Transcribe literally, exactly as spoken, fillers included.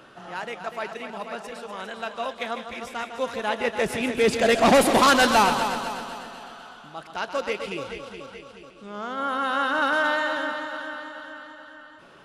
यार एक दफा इतनी मोहब्बत से सुभान अल्लाह कहो कि हम पीर साहब को खिराज तहसीन पेश करें, कहो सुभान अल्लाह। मक्ता तो देखिए।